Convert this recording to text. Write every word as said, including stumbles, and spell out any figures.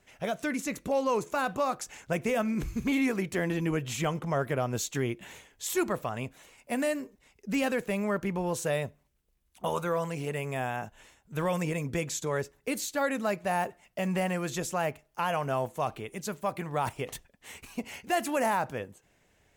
I got thirty-six polos, five bucks. Like they immediately turned it into a junk market on the street. Super funny. And then the other thing where people will say, oh, they're only hitting, uh, they're only hitting big stores. It started like that. And then it was just like, I don't know, fuck it. It's a fucking riot. That's what happens.